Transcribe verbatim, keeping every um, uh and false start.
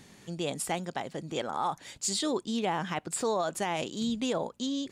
零点三个百分点了哦，指数依然还不错，在一六一